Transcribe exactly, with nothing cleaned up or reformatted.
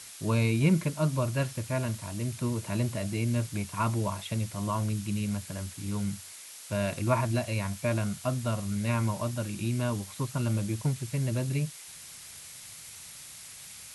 ويمكن أكبر درس فعلًا اتعلمته، اتعلمت قد إيه الناس بيتعبوا عشان يطلّعوا مية جنيه مثلًا في اليوم، فالواحد لأ يعني فعلًا قدّر النعمة وقدّر القيمة، وخصوصًا لمّا بيكون في سِن بدري